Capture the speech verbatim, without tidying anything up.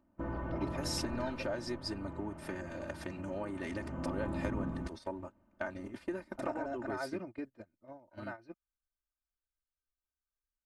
بيحس ان هو مش عايز يبذل مجهود في في ان هو يلاقي لك الطريقه الحلوه اللي توصل لك. يعني في دكاتره انا انا برضه انا بس. عاذرهم جدا، اه انا مم. عاذرهم.